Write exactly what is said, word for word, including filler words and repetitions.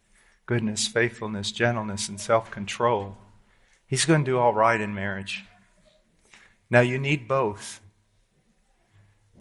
goodness, faithfulness, gentleness, and self-control, He's going to do all right in marriage. Now, you need both.